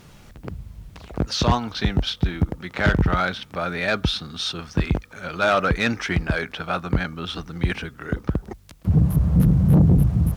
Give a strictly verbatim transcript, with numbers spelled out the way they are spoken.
The song seems to be characterized by the absence of the uh, louder entry note of other members of the Muta group.